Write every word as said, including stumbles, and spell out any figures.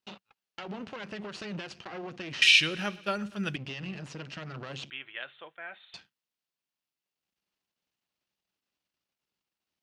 At one point, I think we're saying that's probably what they should have done from the beginning instead of trying to rush B V S so fast.